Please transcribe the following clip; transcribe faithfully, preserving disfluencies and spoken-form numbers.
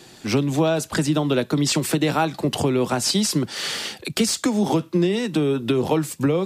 Genevoise, présidente de la Commission fédérale contre le racisme. Qu'est-ce que vous retenez de, de Rolf Block